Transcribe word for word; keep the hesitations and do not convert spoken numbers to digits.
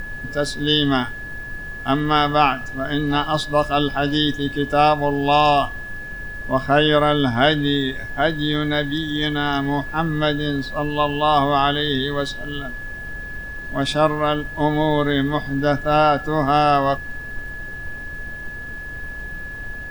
تسليما. أما بعد، فإن أصدق الحديث كتاب الله، وخير الهدي هدي نبينا محمد صلى الله عليه وسلم، وشر الأمور محدثاتها